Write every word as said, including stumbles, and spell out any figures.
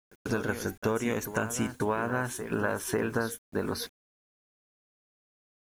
Dentro del refectorio están situadas las celdas de los fieles.